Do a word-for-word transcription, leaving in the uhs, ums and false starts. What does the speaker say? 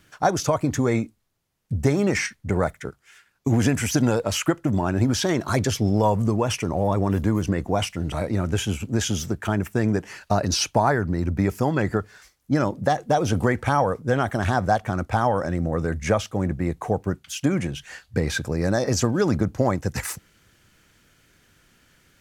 I was talking to a Danish director who was interested in a, a script of mine, and he was saying, I just love the Western. All I want to do is make Westerns. I, you know, this is this is the kind of thing that uh, inspired me to be a filmmaker. You know, that, that was a great power. They're not going to have that kind of power anymore. They're just going to be a corporate stooges, basically. And it's a really good point that they're